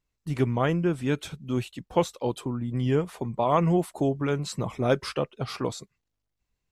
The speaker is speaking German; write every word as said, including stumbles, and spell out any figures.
Die Gemeinde wird durch die Postautolinie vom Bahnhof Koblenz nach Leibstadt erschlossen.